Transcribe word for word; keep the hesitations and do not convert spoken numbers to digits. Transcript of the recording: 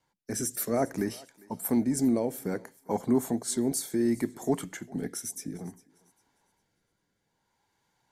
Es ist fraglich, ob von diesem Laufwerk auch nur funktionsfähige Prototypen existieren.